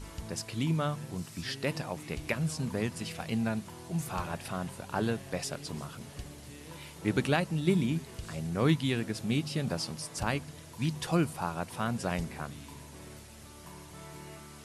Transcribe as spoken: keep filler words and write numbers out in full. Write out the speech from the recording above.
das Klima und wie Städte auf der ganzen Welt sich verändern, um Fahrradfahren für alle besser zu machen. Wir begleiten Lilly, ein neugieriges Mädchen, das uns zeigt, wie toll Fahrradfahren sein kann.